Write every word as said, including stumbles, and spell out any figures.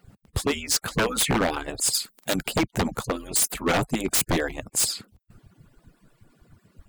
Please close your eyes and keep them closed throughout the experience.